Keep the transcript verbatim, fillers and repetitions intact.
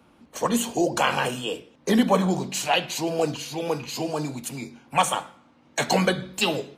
For this whole Ghana here, anybody who will try throw money, throw money, throw money with me, Master, a combat deal.